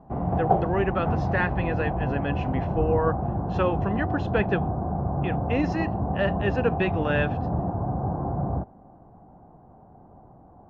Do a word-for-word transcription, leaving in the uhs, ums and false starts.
they're, they're worried about the staffing, as I as I mentioned before. So, from your perspective, you know, is it a, is it a big lift?